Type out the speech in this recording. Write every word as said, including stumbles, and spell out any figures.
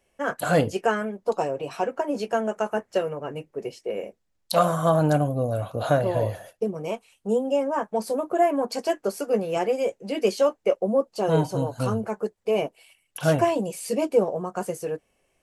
なはい。時間とかよりはるかに時間がかかっちゃうのがネックでして、ああ、なるほど、なるほど。はい、はい、はそう。い。でもね、人間はもうそのくらいもうちゃちゃっとすぐにやれるでしょって思っちゃうん、うその感うん、うん。覚って、機はい。械に全てをお任せする。